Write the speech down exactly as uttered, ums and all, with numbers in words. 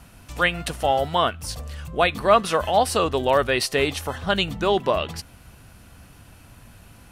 spring to fall months. White grubs are also the larvae stage for hunting bill bugs.